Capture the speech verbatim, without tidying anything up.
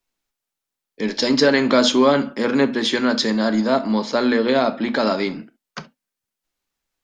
Ertzaintzaren kasuan erne presionatzen ari da mozal legea aplika dadin.